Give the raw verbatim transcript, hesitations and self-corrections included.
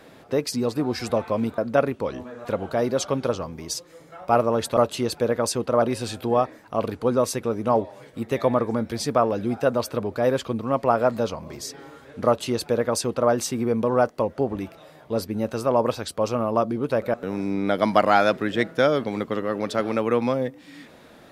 Text i els dibuixos del còmic de Ripoll, Trabucaires contra zombis. Part de la història espera que el seu treball se situa al Ripoll del segle dinou i té com a argument principal la lluita dels trabucaires contra una plaga de zombis. Rochi espera que el seu treball sigui ben valorat pel públic. Les vinyetes de l'obra s'exposen a la biblioteca. Una gambarrada de projecte, com una cosa que va començar com una broma.